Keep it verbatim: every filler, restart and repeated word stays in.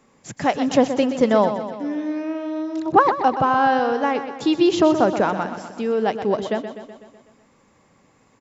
It's quite interesting to know. Mm, what about like T V shows or dramas? Do you like to watch them?